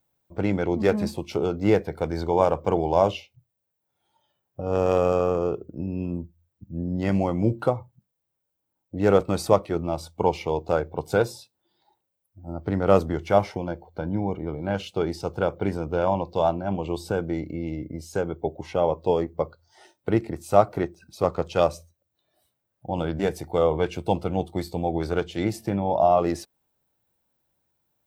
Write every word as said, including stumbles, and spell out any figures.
primjer u djetinjstvu, mm-hmm. dijete kad izgovara prvu laž, e, njemu je muka. Vjerojatno je svaki od nas prošao taj proces. Na primjer, razbio čašu, neku tanjur ili nešto i sad treba priznati da je ono to, a ne može u sebi i iz sebe pokušava to ipak prikrit, sakrit, svaka čast onoj djeci koja već u tom trenutku isto mogu izreći istinu, ali